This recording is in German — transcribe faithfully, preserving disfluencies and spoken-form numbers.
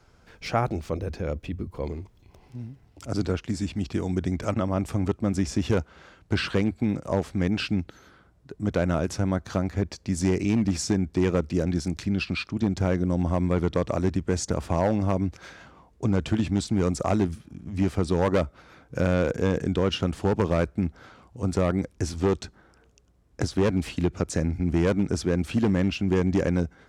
Schaden von der Therapie bekommen. Also da schließe ich mich dir unbedingt an. Am Anfang wird man sich sicher beschränken auf Menschen mit einer Alzheimer-Krankheit, die sehr ähnlich sind derer, die an diesen klinischen Studien teilgenommen haben, weil wir dort alle die beste Erfahrung haben. Und natürlich müssen wir uns alle, wir Versorger äh, in Deutschland vorbereiten und sagen, es wird, es werden viele Patienten werden, es werden viele Menschen werden, die eine